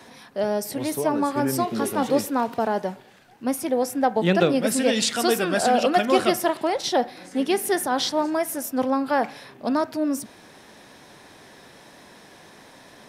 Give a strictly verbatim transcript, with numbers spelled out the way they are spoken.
Сөйлесе алмаған соң қасына досын алып барады. Мәселе осында болып тұр негізінде. Сосын үміткерге сұрақ қойыншы, неге сіз ашыла алмайсыз Нұрланға ұнатуыңыз